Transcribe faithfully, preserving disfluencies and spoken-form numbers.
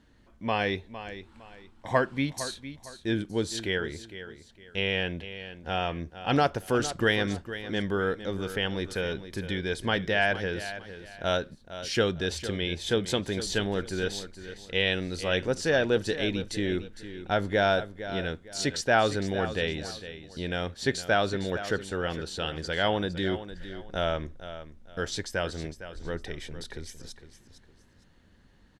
my my my heartbeats, heartbeats is was scary. Was scary. And um, I'm not the first Graham member of the family to to do this. My dad has uh, showed this to me, showed something similar to this, and was like, let's say I live to eighty-two, I've got you know six thousand more days, you know, six thousand more trips around the sun. He's like, I want to do, um, or six thousand rotations because.